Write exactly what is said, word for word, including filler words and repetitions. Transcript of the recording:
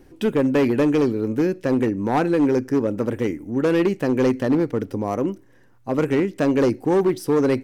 தொற்று கண்ட இடங்களிலிருந்து தங்கள் மாநிலங்களுக்கு வந்தவர்கள் உடனடி தங்களை தனிமைப்படுத்துமாறும் அவர்கள் தங்களை கோவிட் சோதனை